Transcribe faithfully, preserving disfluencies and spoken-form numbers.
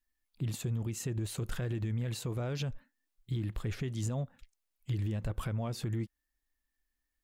Il se nourrissait de sauterelles et de miel sauvage. Il prêchait disant « Il vient après moi celui